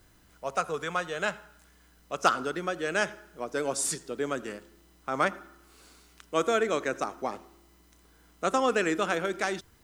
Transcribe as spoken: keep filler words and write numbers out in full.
我得到啲乜嘢呢？我賺咗啲乜嘢呢？或者我蝕咗啲乜嘢？係咪？我都有呢個嘅習慣。但當我哋嚟到係去計